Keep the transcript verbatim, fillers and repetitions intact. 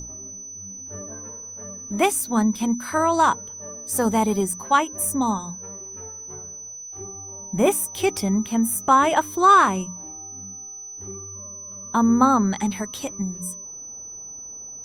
This one can curl up so that it is quite small. This kitten can spy a fly. A mom and her kittens.